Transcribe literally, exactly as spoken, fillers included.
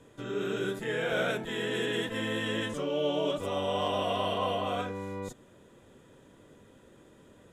是天地的主宰。